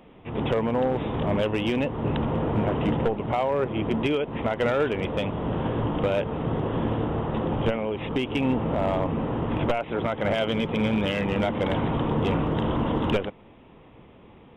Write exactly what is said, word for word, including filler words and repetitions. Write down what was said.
The terminals on every unit. After you pull the power, you can do it. It's not going to hurt anything. But generally speaking, um, the capacitor's not going to have anything in there, and you're not going to, you know, it doesn't.